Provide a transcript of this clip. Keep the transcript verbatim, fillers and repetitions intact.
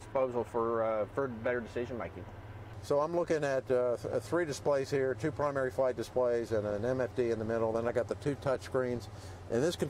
disposal for, uh, for better decision making. So I'm looking at uh, th three displays here, two primary flight displays and an M F D in the middle. Then I got the two touch screens. And this control